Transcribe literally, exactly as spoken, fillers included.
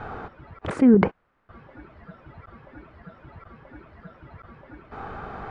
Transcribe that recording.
Sued.